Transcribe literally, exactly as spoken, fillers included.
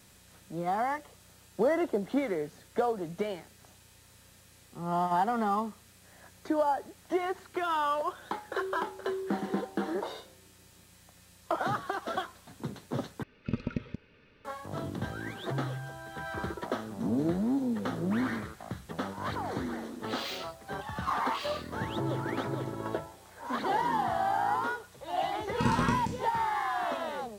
Eric? Where do computers go to dance? Uh, I don't know. To a disco!